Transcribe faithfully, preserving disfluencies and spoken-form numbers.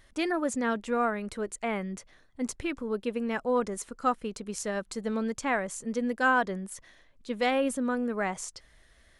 Dinner was now drawing to its end, and people were giving their orders for coffee to be served to them on the terrace and in the gardens, Gervase among the rest.